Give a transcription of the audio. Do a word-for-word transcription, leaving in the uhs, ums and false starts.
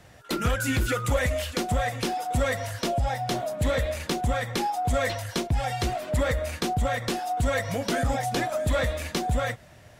Not if you twerk, twerk, twerk, twerk, twerk, twerk, twerk, twerk, twerk, move it, twerk, twerk.